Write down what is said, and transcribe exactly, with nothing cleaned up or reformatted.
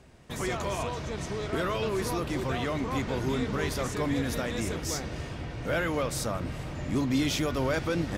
For your cause. We're always looking for young people who embrace our communist ideals. Very well, son. You'll be issued a weapon